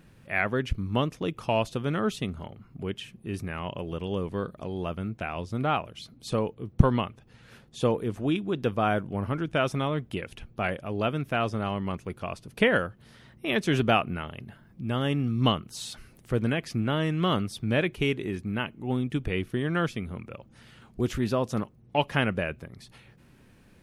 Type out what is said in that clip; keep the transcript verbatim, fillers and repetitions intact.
average monthly cost of a nursing home, which is now a little over eleven thousand dollars so per month. So if we would divide one hundred thousand dollars gift by eleven thousand dollars monthly cost of care, the answer is about nine. Nine months. For the next nine months, Medicaid is not going to pay for your nursing home bill, which results in all kind of bad things.